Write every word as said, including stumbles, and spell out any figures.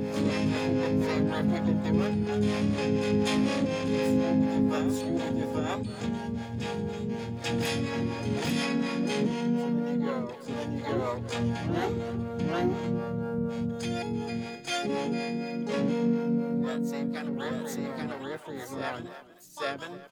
Forma com o tema. Interface. So then you go. So then you go. That same kind of riff. That same kind of riff where you're going seven,